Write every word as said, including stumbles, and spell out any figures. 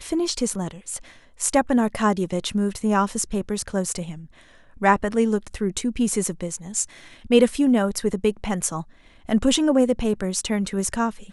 finished his letters, Stepan Arkadyevitch moved the office papers close to him, rapidly looked through two pieces of business, made a few notes with a big pencil, and pushing away the papers turned to his coffee.